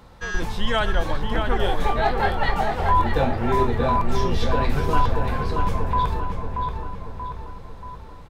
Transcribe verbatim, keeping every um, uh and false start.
지기란이라고 하는 평평에 일단 분리가 되면 순식간에 혈관을 혈관을 혈관을